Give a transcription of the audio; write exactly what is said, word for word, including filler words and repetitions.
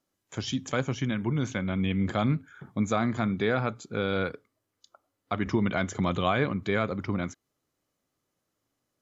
verschied- zwei verschiedenen Bundesländern nehmen kann und sagen kann, der hat äh, Abitur mit eins Komma drei und der hat Abitur mit eins Komma drei.